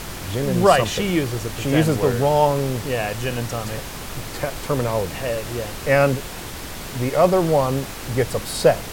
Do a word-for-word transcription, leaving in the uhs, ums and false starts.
Gin and right, something. She uses a pretend She uses word. the wrong yeah, gin and tonic te terminology. Head, yeah. And the other one gets upset